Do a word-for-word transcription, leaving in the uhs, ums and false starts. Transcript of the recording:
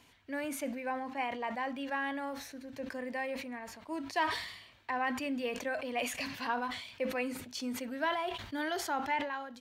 Noi inseguivamo Perla dal divano, su tutto il corridoio fino alla sua cuccia, avanti e indietro, e lei scappava e poi ci inseguiva lei. Non lo so, Perla oggi